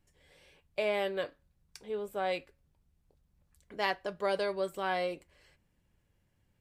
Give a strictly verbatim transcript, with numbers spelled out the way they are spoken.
And he was like, that the brother was like,